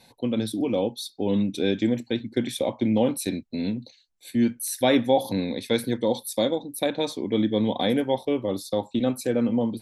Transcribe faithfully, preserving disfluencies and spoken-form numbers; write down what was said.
aufgrund eines Urlaubs und äh, dementsprechend könnte ich so ab dem neunzehnten für zwei Wochen, ich weiß nicht, ob du auch zwei Wochen Zeit hast oder lieber nur eine Woche, weil es ja auch finanziell dann immer ein